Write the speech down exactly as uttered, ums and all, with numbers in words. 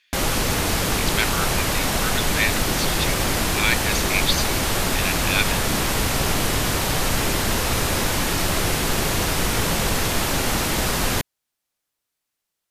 He's a member of the Urban Land Institute, I S H C, and an avid